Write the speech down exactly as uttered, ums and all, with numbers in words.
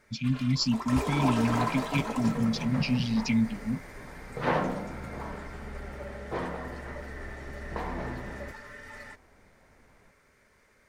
請董事會花了我的一個共產主義政黨。